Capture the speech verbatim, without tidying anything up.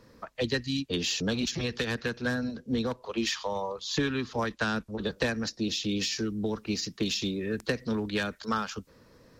egyedi és megismételhetetlen, még akkor is, ha szőlőfajtát, vagy a termesztési és borkészítési technológiát máshogy